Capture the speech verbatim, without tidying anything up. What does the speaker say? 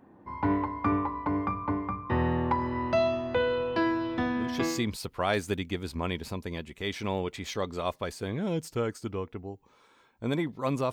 Lucius seems surprised that he give his money to something educational, which he shrugs off by saying, oh, it's tax deductible. And then he runs off